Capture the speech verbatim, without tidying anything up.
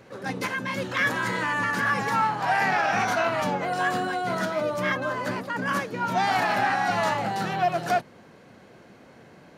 Interamericano de Desarrollo. El Banco Interamericano de Desarrollo.